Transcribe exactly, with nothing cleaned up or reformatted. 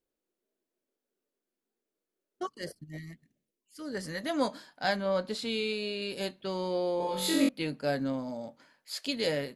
そうですね。そうですね。でも、あの、私、えっと、趣味っていうか、あの、好きで